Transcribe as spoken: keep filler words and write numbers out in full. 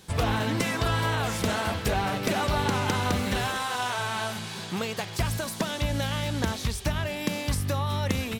Не важно, такова она. Мы так часто вспоминаем наши старые истории.